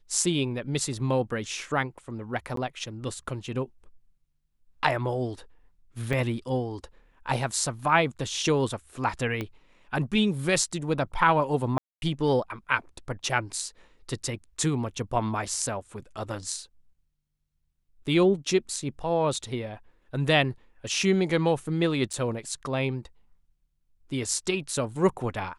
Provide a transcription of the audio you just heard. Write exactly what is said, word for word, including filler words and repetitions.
seeing that Missus Mowbray shrank from the recollection thus conjured up. "I am old, very old. I have survived the shows of flattery, and being vested with a power over my people, am apt, perchance, to take too much upon myself with others." The old gypsy paused here, and then, assuming a more familiar tone, exclaimed, "The estates of Rookwood are